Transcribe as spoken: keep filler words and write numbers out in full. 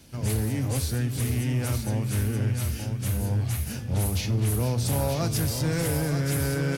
این حسینی امانه آشورا ساعت سه